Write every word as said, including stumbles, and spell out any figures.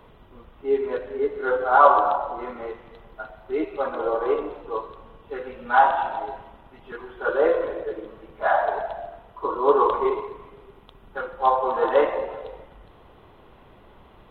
insieme a Pietro e Paolo, insieme a Stefano e Lorenzo, c'è l'immagine di Gerusalemme per indicare coloro che per popolo eletto